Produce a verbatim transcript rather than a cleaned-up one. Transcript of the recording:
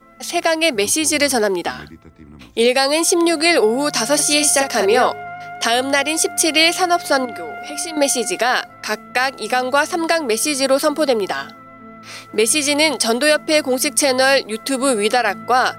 세 강의 메시지를 전합니다. 일 강은 십육 일 오후 다섯 시에 시작하며 다음 날인 십칠 일 산업선교, 핵심 메시지가 각각 이 강과 삼 강 메시지로 선포됩니다. 메시지는 전도협회 공식 채널 유튜브 위다락과